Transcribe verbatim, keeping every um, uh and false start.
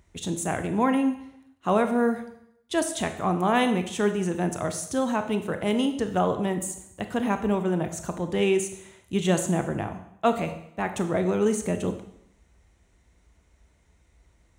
Saturday morning. However, just check online, make sure these events are still happening for any developments that could happen over the next couple days. You just never know. Okay, back to regularly scheduled